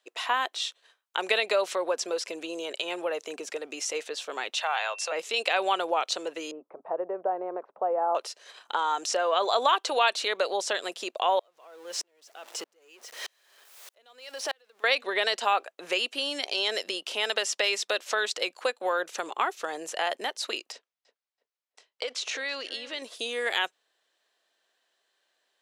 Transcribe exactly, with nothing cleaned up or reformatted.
patch, I'm going to go for what's most convenient and what I think is going to be safest for my child. So I think I want to watch some of the competitive dynamics play out. Um, so a, a lot to watch here, but we'll certainly keep all of our listeners up to date. And on the other side of the break, we're going to talk vaping and the cannabis space. But first, a quick word from our friends at NetSuite. It's true, even here at